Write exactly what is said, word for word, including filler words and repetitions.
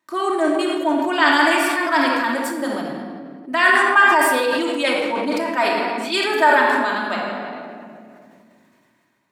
खौ नोंनि फनखौ लानानै सांग्राङै थानो थिनदोंमोन। दा नों माखासे इउ पि आइ फ्रडनि थाखाय जि रोजा रां खोमानांबाय।